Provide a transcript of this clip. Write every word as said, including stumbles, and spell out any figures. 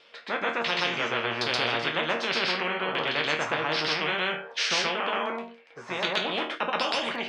Ne, das ist also die letzte Stunde oder die letzte halbe Stunde Showdown, sehr gut, aber auch nicht